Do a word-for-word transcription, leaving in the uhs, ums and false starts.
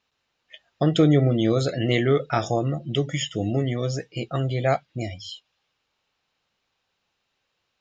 Antonio Muñoz naît le à Rome d'Augusto Muñoz et Ángela Neri.